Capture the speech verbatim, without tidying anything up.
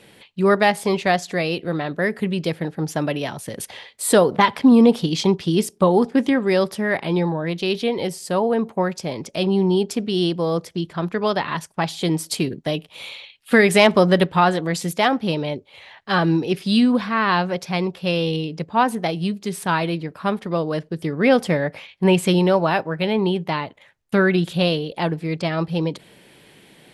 Your best interest rate, remember, could be different from somebody else's. So that communication piece, both with your realtor and your mortgage agent, is so important. And you need to be able to be comfortable to ask questions too. Like, for example, the deposit versus down payment. Um, if you have a ten K deposit that you've decided you're comfortable with with your realtor, and they say, you know what, we're going to need that thirty K out of your down payment